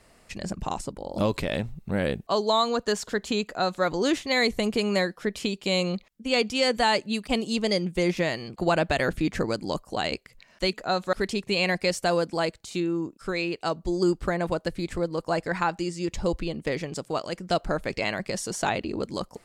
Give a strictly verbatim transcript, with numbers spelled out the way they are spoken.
isn't possible. Okay, right. Along with this critique of revolutionary thinking, they're critiquing the idea that you can even envision what a better future would look like. They of critique the anarchists that would like to create a blueprint of what the future would look like, or have these utopian visions of what like the perfect anarchist society would look like.